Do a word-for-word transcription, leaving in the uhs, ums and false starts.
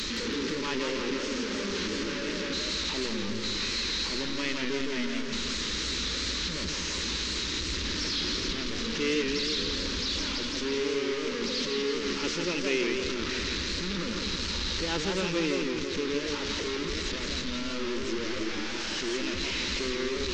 असं